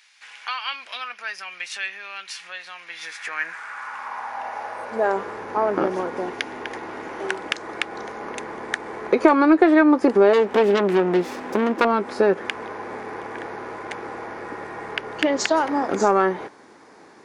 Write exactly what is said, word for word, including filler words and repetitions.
Oh, I'm, I'm gonna play zombie, so who wants to play zombie, just join. No, I want to play multiplayer. E calma, eu nunca joguei multiplayer, depois jogamos zombies. Também estão a acontecer. Can start now. Tá bem.